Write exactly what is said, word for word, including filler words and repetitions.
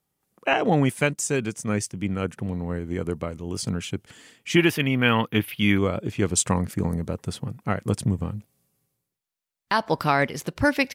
eh, when we fence it, it's nice to be nudged one way or the other by the listenership. Shoot us an email if you uh, if you have a strong feeling about this one. All right, let's move on. Apple Card is the perfect